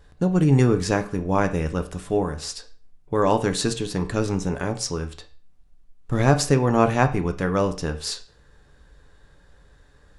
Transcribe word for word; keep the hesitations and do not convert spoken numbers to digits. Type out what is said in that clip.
Nobody knew exactly why they had left the forest, where all their sisters and cousins and aunts lived. Perhaps they were not happy with their relatives.